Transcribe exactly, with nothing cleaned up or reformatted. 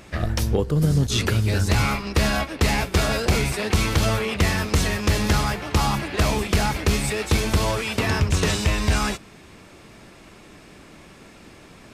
大人の時間だね。